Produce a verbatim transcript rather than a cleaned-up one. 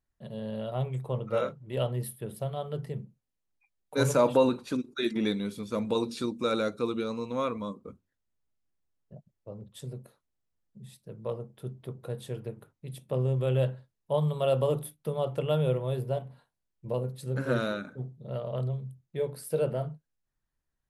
Ee, hangi konuda Ha? bir anı istiyorsan anlatayım. Konu Mesela baş... balıkçılıkla ilgileniyorsun sen. Balıkçılıkla alakalı bir anın var mı abi? Balıkçılık. İşte balık tuttuk, kaçırdık. Hiç balığı böyle on numara balık tuttuğumu hatırlamıyorum. O yüzden balıkçılıkla ilgili He. çok e, anım yok. Sıradan